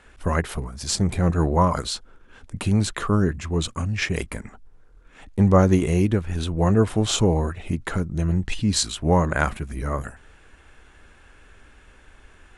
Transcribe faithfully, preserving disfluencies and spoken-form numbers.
Frightful as this encounter was, the king's courage was unshaken, and by the aid of his wonderful sword he cut them in pieces one after the other.